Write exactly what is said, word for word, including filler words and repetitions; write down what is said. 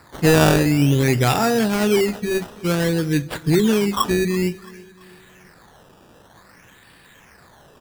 Ja, im Regal habe ich jetzt eine Vitrine und